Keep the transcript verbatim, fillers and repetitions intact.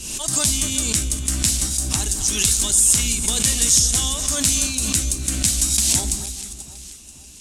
کنی هر جوری خواستی با دلش کنی